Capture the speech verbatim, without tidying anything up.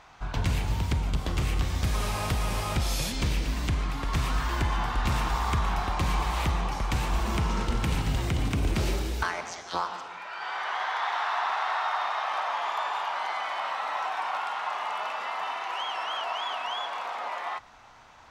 Hot.